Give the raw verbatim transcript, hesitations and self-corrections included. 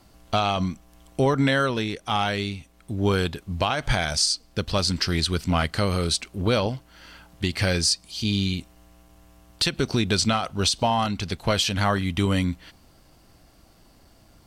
Um, ordinarily, I would bypass the pleasantries with my co-host, Will, because he typically does not respond to the question, how are you doing,